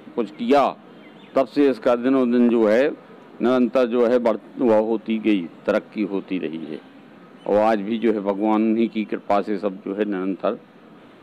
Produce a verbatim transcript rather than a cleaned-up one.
कुछ किया, तब से इसका दिनों दिन जो है निरंतर जो है बढ़ वह होती गई, तरक्की होती रही है। और आज भी जो है भगवान उन्हीं की कृपा से सब जो है निरंतर